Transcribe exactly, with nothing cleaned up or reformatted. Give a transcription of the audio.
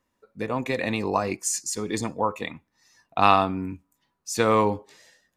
they don't get any likes, so it isn't working. Um, so